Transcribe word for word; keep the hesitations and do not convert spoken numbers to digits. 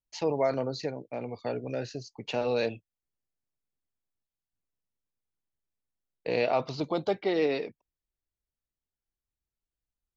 urbano, no sé si a lo, a lo mejor alguna vez has escuchado de él. Eh, ah, pues se cuenta que